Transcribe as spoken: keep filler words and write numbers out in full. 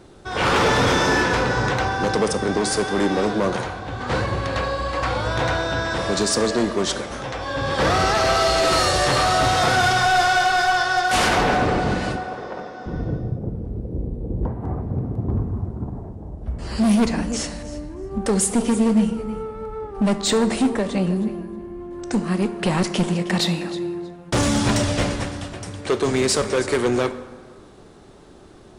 मैं तो बस अपने दोस्त से थोड़ी मदद मांग रहा हूं, मुझे समझने की कोशिश करना। नहीं राज, दोस्ती के लिए नहीं, मैं जो भी कर रही हूँ तुम्हारे प्यार के लिए कर रही हूँ। तो तुम ये सब करके वृंदा